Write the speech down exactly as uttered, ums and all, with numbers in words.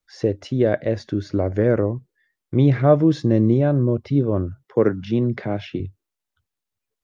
se tia estus la vero, mi havus nenian motivon por ĝin kaŝi.